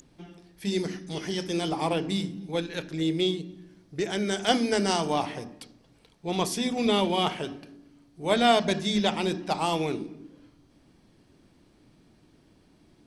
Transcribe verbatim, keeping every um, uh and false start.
في محيطنا العربي والإقليمي بأن أمننا واحد ومصيرنا واحد ولا بديل عن التعاون